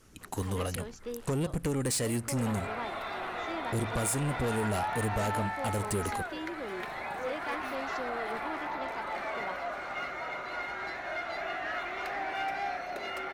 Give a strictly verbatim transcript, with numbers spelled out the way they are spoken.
കൊന്നുകളഞ്ഞു. കൊല്ലപ്പെട്ടവരുടെ ശരീരത്തിൽ നിന്നും ഒരു പസിലിനെ പോലെയുള്ള ഒരു ഭാഗം അടർത്തിയെടുക്കും.